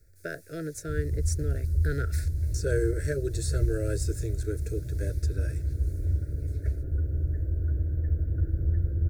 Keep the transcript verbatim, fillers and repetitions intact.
but on its own, it's not enough. So how would you summarise the things we've talked about today?